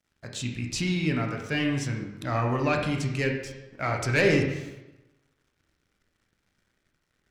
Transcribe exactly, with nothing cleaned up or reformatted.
at G P T and other things, and uh, we're lucky to get uh, today